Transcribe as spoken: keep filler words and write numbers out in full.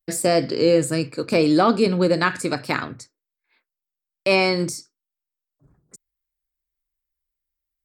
said is like, okay, log in with an active account. And